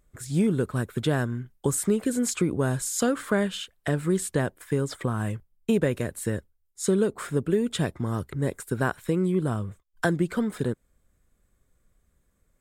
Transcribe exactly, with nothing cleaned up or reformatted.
You look like the gem. Or sneakers and streetwear so fresh, every step feels fly. eBay gets it. So look for the blue check mark next to that thing you love. And be confident.